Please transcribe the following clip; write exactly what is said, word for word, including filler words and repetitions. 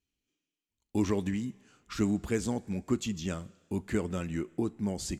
Aujourd'hui, je vous présente mon quotidien au cœur d'un lieu hautement sécurisé.